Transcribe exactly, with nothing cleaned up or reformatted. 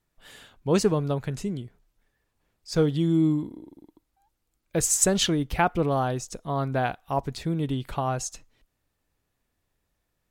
most of them don't continue. So you essentially capitalized on that opportunity cost